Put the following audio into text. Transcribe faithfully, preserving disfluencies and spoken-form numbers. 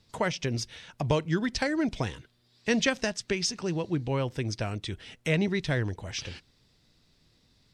questions about your retirement plan. And, Jeff, that's basically what we boil things down to. Any retirement question.